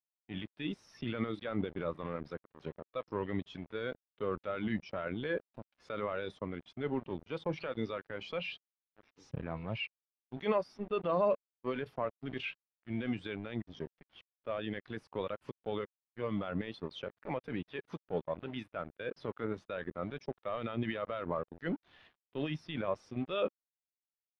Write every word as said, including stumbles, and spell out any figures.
birlikteyiz. Silan Özgen de birazdan aramıza katılacak. Hatta program içinde dörderli, üçerli taktiksel varyasyonlar içinde burada olacağız. Hoş geldiniz arkadaşlar. Selamlar. Bugün aslında daha böyle farklı bir gündem üzerinden gidecektik. Daha yine klasik olarak futbola yön vermeye çalışacaktık ama tabii ki futboldan da bizden de Sokrates dergiden de çok daha önemli bir haber var bugün. Dolayısıyla aslında